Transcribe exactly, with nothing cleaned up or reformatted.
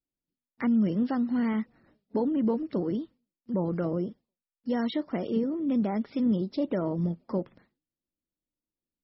Anh Nguyễn Văn Hoa, bốn mươi bốn tuổi, bộ đội, do sức khỏe yếu nên đã xin nghỉ chế độ một cục.